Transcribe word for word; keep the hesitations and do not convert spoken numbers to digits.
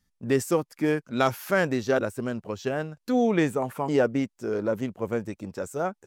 de sorte que la fin déjà de la semaine prochaine, tous les enfants qui habitent la ville-province de Kinshasa